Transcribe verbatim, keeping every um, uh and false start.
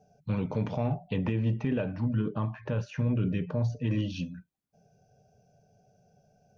on le comprend, est d'éviter la double imputation de dépenses éligibles.